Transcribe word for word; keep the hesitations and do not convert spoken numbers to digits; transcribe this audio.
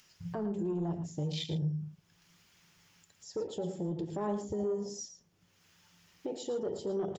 and relaxation. Switch off all devices. Make sure that you're not